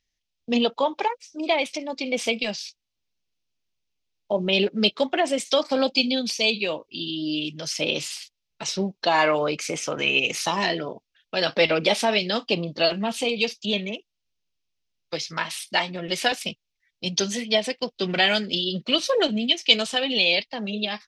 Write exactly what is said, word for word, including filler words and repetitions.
¿Me lo compras? Mira, este no tiene sellos. O me, me compras esto, solo tiene un sello y no sé, es azúcar o exceso de sal o bueno, pero ya saben, ¿no? Que mientras más sellos tiene, pues más daño les hace. Entonces ya se acostumbraron, e incluso los niños que no saben leer también ya